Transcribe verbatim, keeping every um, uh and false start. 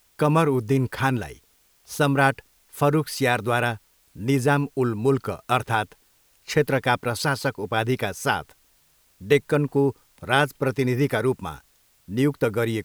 कमर उद दिन खानलाई सम्राट फर्रुखसियारद्वारा निजाम उल मुल्क अर्थात् 'क्षेत्रका प्रशासक' उपाधिका साथ डेक्कनको राजप्रतिनिधिका रूपमा नियुक्त गरिएको थियो।